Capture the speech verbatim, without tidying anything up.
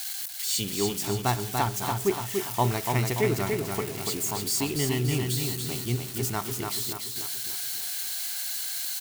喜忧参半大杂烩。好，我们来看一下这个讲解或者练习 from C N N News 美音 is not this。